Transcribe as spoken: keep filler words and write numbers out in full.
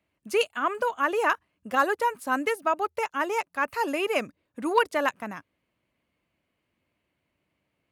ᱡᱮ ᱟᱢ ᱫᱚ ᱟᱞᱮᱭᱟᱜ ᱜᱟᱞᱚᱪᱟᱱ ᱥᱟᱸᱫᱮᱥ ᱵᱟᱵᱚᱫᱛᱮ ᱟᱞᱮᱭᱟᱜ ᱠᱟᱛᱷᱟ ᱞᱟᱹᱭ ᱨᱮᱢ ᱨᱩᱣᱟᱹᱲ ᱪᱟᱞᱟᱜ ᱠᱟᱱᱟ ᱾